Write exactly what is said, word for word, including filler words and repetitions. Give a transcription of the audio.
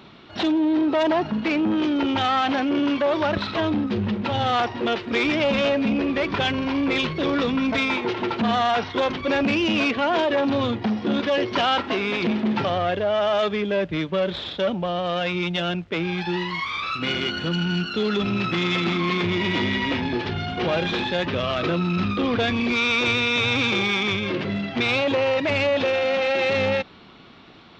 ചുംബനത്തിൻ ആനന്ദ വർഷം ആത്മപ്രിയേ നിന്റെ കണ്ണിൽ തുളുമ്പി ആ സ്വപ്ന നീഹാരമുത്തുകൾ ചാർത്തി പാരാവിലതി വർഷമായി ഞാൻ പെയ്തു മേഘം തുളുമ്പി വർഷഗാനം തുടങ്ങി മേലെ മേലെ